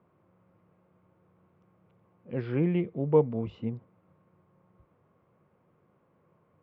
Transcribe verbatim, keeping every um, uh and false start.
Жили у бабуси.